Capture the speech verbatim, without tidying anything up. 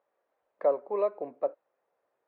Calcula compatibilitat.